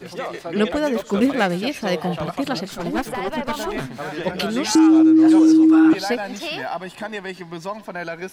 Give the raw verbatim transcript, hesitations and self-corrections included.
no pueda descubrir la belleza de compartir la sexualidad con otra persona. O que no sé.